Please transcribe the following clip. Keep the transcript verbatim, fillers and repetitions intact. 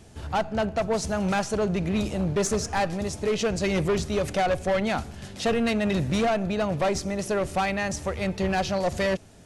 at nagtapos ng Master's Degree in Business Administration sa University of California. Siya rin ay nanilbihan bilang Vice Minister of Finance for International Affairs